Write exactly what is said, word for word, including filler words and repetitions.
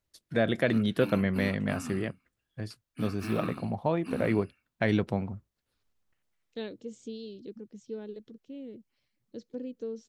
Darle cariñito también me, me hace bien. Es- no sé si vale como hobby, pero ahí voy, ahí lo pongo. Claro que sí, yo creo que sí vale porque los perritos